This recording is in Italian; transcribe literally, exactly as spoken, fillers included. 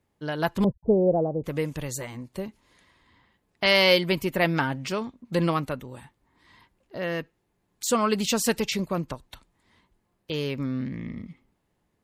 l'atmosfera l'avete ben presente. È il ventitré maggio del novantadue. Eh, sono le diciassette e cinquantotto. E... Mm,